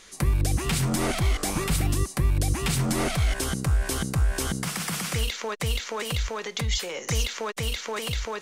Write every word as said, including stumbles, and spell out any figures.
Beat for beat for beat for the douches. Beat for beat for beat for